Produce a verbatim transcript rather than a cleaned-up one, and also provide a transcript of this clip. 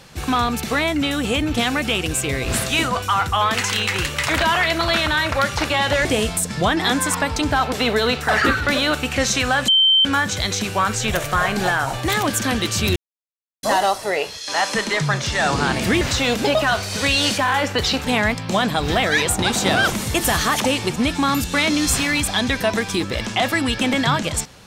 Mom's brand new hidden camera dating series. You are on T V. Your daughter Emily and I work together. Dates one unsuspecting thought would be really perfect for you because she loves you much and she wants you to find love. Now it's time to choose. Not all three. That's a different show, honey. Three to pick out three guys that she parent one hilarious new show. It's a hot date with Nick Mom's brand new series, Undercover Cupid, every weekend in August.